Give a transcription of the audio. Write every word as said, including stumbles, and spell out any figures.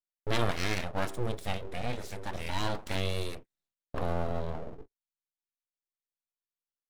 Não é, eu gosto muito da Império, Setorial, tem o